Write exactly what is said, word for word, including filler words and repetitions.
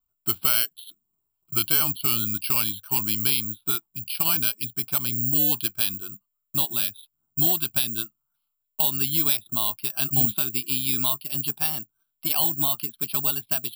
the fact the downturn in the Chinese economy means that China is becoming more dependent, not less, more dependent on the U S market and mm. also the E U market and Japan, the old markets which are well established